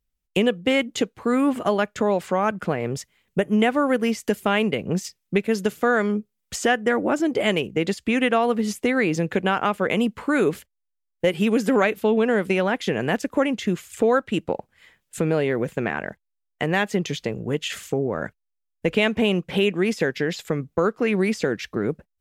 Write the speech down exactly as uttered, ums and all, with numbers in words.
in a bid to prove electoral fraud claims, but never released the findings because the firm said there wasn't any. They disputed all of his theories and could not offer any proof that he was the rightful winner of the election. And that's according to four people familiar with the matter. And that's interesting. Which four? The campaign paid researchers from Berkeley Research Group,